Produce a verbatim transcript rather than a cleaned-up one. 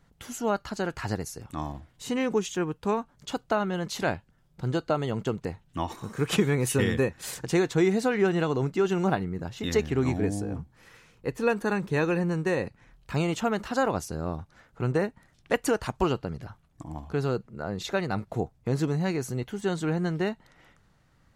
투수와 타자를 다 잘했어요. 어. 신일고 시절부터 쳤다 하면은 칠 할, 던졌다 하면 영 점대. 어. 그렇게 유명했었는데 예. 제가 저희 해설위원이라고 너무 띄워주는 건 아닙니다. 실제 예. 기록이 오. 그랬어요. 애틀란타랑 계약을 했는데 당연히 처음엔 타자로 갔어요. 그런데 배트가 다 부러졌답니다. 어. 그래서 난 시간이 남고 연습은 해야겠으니 투수 연습을 했는데